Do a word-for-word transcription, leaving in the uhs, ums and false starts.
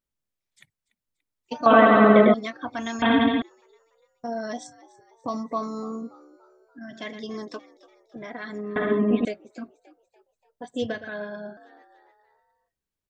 Kalau yang banyak apa namanya uh, pom-pom uh, charging untuk kendaraan listrik itu pasti bakal